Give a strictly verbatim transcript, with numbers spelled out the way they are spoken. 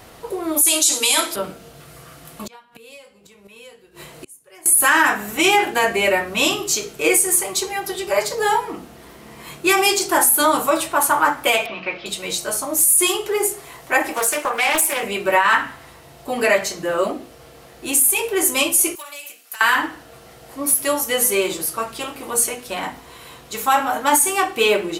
um sentimento de apego, de medo, expressar verdadeiramente esse sentimento de gratidão. E a meditação, eu vou te passar uma técnica aqui de meditação simples para que você comece a vibrar com gratidão e simplesmente se conectar com os teus desejos, com aquilo que você quer, de forma, mas sem apego.